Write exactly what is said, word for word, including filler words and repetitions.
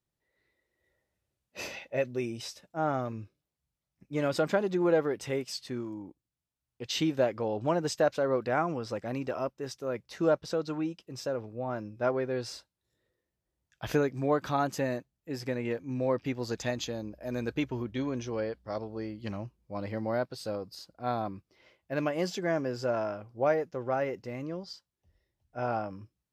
at least. Um, you know, so I'm trying to do whatever it takes to achieve that goal. One of the steps I wrote down was like, I need to up this to like two episodes a week instead of one. That way there's, I feel like more content is going to get more people's attention. And then the people who do enjoy it probably, you know, want to hear more episodes. Um, and then my Instagram is uh, Wyatt the Riot Daniels. Um,